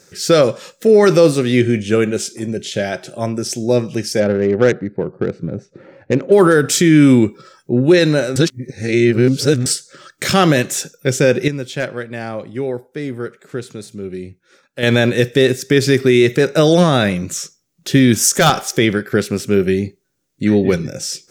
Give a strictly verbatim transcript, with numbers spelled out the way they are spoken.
So, for those of you who joined us in the chat on this lovely Saturday right before Christmas, in order to win the comment, I said in the chat right now, your favorite Christmas movie. And then if it's basically, if it aligns to Scott's favorite Christmas movie, you will win this.